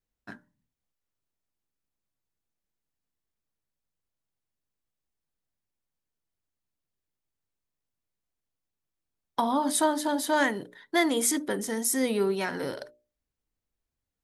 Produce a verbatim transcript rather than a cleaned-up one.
哦，算算算，那你是本身是有养了